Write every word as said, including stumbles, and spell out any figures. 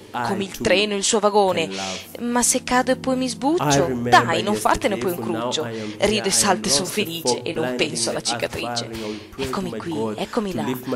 come il treno, il suo vagone. Ma se cado e poi mi sbuccio? Dai, non fartene poi un cruccio. Rido e salto e son felice e non penso alla cicatrice. Eccomi qui, eccomi là,